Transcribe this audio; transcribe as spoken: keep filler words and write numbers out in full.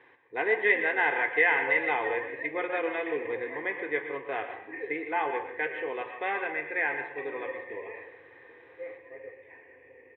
La leggenda narra che Anne e Laurens si guardarono a lungo e nel momento di affrontarsi, Laurens cacciò la spada mentre Anne sfoderò la pistola.